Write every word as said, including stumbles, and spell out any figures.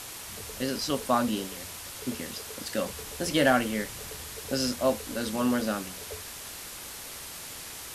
Is it so foggy in here? Who cares? Let's go. Let's get out of here. This is... Oh, there's one more zombie.